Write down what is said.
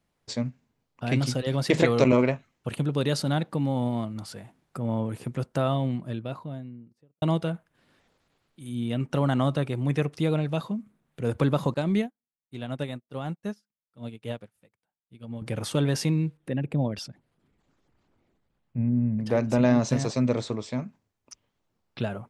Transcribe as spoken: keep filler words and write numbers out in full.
A ver, ¿Qué, no qué- sabría cómo qué decirte, efecto pero, logra? por ejemplo, podría sonar como, no sé, como por ejemplo estaba un- el bajo en cierta nota y entra una nota que es muy disruptiva con el bajo, pero después el bajo cambia y la nota que entró antes como que queda perfecta y como que resuelve sin tener que moverse. Mm, da, ¿Cachai? da la Sin tener, sensación de resolución. claro.